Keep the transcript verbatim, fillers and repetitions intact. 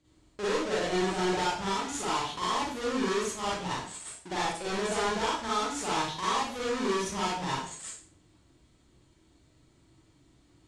Look at Amazon.com slash ad-free news podcasts. That's Amazon.com slash ad-free news podcasts.